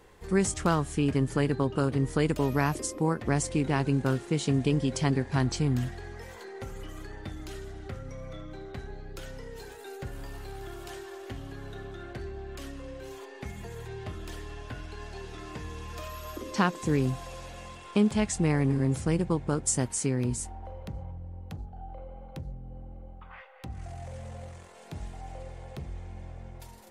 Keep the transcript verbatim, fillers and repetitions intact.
Briss twelve feet inflatable boat, inflatable raft, sport, rescue, diving boat, fishing dinghy, tender pontoon. Top three. Intex Mariner Inflatable Boat Set Series.